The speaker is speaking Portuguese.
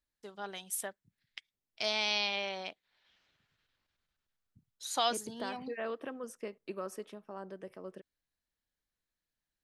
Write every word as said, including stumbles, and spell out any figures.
Valença. É, sozinho. Epitáfio é outra música, igual você tinha falado daquela outra.